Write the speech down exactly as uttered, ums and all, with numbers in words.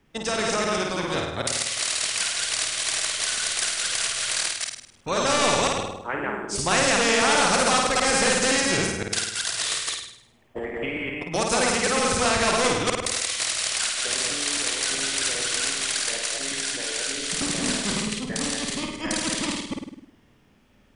Cari sana dulu turunnya. Boलो. Smile है यार, हर बात पे कैसे चेंज? बहुत सारे किकरों में इसमें आएगा बोल।